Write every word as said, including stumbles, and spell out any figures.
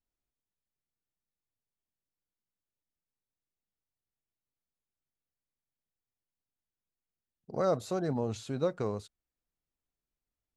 Oui, absolument, je suis d'accord.